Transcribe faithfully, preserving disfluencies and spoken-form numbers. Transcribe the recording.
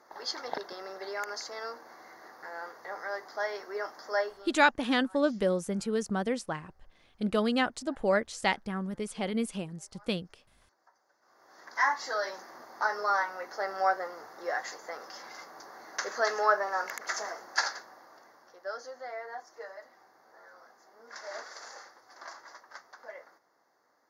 We should make a gaming video on this channel. Um, I don't really play, we don't play games. He dropped a handful of bills into his mother's lap and going out to the porch, sat down with his head in his hands to think. Actually, I'm lying. We play more than you actually think. We play more than I'm percent. Okay, those are there. That's good. Now let's move this. Put it